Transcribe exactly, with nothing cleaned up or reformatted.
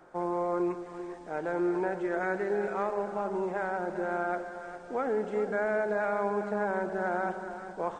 ألم نجعل الأرض مهادا والجبال أوتادا